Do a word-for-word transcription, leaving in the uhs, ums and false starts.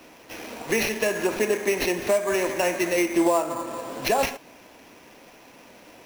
visited the Philippines in February of nineteen eighty-one, just